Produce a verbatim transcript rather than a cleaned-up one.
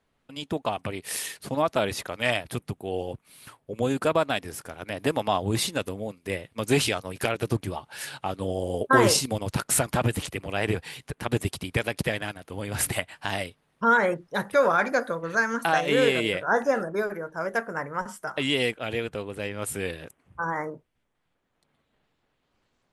国とか、やっぱり、そのあたりしかね、ちょっとこう、思い浮かばないですからね。でもまあ、美味しいんだと思うんで、まあ、ぜひ、あの、行かれた時は、あの、美はい。味しいものをたくさん食べてきてもらえる、食べてきていただきたいな、なと思いますね。はい。はい。あ、今日はありがとうございました。あ、いいろいろちょっとえいえ。アジアの料理を食べたくなりました。いえ、ありがとうございます。はい。